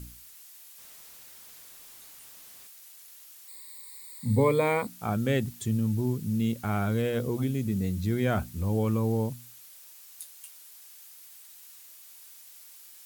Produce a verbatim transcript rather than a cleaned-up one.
Bọ́lá Ahmed Tinubu ni ààrẹ orílẹ̀-èdè Nàìjíríà lọ́wọ́lọ́wọ́.